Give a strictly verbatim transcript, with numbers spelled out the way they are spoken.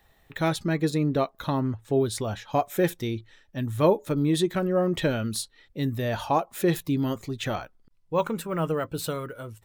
podcastmagazine.com forward slash Hot fifty and vote for Music on Your Own Terms in their Hot fifty monthly chart. Welcome to another episode of